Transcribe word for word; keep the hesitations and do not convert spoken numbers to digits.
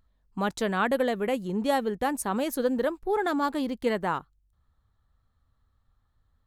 மற்ற நாடுகளை விட இந்தியாவில் தான் சமய சுதந்திரம் பூரணமாக இருக்கிறதா?